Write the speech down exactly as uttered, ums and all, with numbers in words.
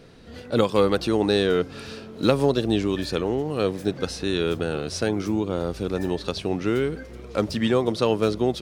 Alors euh, Mathieu, on est euh, l'avant-dernier jour du salon. Euh, vous venez de passer euh, ben, cinq jours à faire de la démonstration de jeu. Un petit bilan comme ça en vingt secondes